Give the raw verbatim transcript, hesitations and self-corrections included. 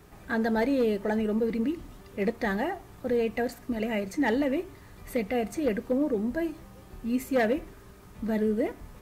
அந்த மாதிரி குழந்தைங்க ரொம்ப விரும்பி எடுத்தாங்க. ஒரு எயிட் ஹவர்ஸ்க்கு மேலே ஆயிடுச்சு. நல்லாவே செட் ஆயிடுச்சு. எடுக்கவும் ரொம்ப ஈஸியாகவே வருது.